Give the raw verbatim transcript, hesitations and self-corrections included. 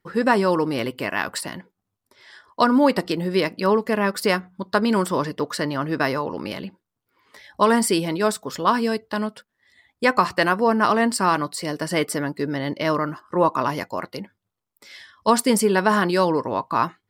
hyvä joulumielikeräykseen. On muitakin hyviä joulukeräyksiä, mutta minun suositukseni on hyvä joulumieli. Olen siihen joskus lahjoittanut ja kahtena vuonna olen saanut sieltä seitsemänkymmenen euron ruokalahjakortin. Ostin sillä vähän jouluruokaa